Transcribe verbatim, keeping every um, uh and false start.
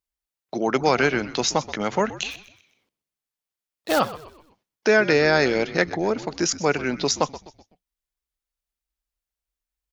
Går du bare rundt og snakker med folk? Ja, det er det jeg gjør. Jeg går faktisk bare rundt og snakker.